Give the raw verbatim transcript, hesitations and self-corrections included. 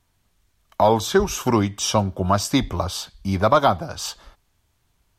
Els seus fruits són comestibles i, de vegades,